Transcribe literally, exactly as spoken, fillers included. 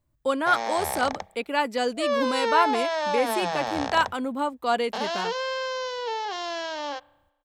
ओना ओ सभ एकरा जल्दी घुमयबा मे बेसी कठिनता अनुभव करैत हेताह।